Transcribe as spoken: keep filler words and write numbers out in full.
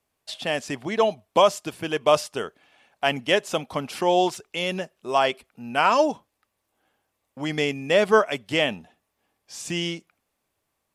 chance, if we don't bust the filibuster and get some controls in like now, we may never again see